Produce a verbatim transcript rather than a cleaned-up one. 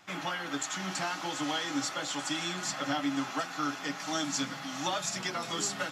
Player that's two tackles away in the special teams of having the record at Clemson. Loves to get on those special